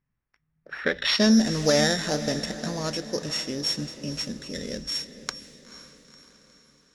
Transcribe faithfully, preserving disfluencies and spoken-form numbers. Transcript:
Friction and wear have been technological issues since ancient periods.